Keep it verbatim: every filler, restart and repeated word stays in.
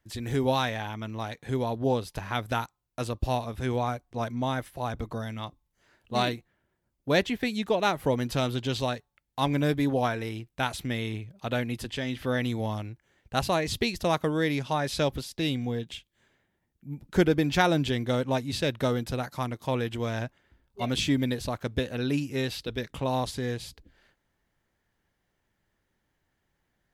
in who I am and like who I was, to have that as a part of who I, like my fibre growing up. Like, mm. where do you think you got that from in terms of just like, I'm going to be Wiley, that's me, I don't need to change for anyone? That's like, it speaks to like a really high self-esteem, which could have been challenging, go like you said, go into that kind of college where yeah. I'm assuming it's like a bit elitist, a bit classist.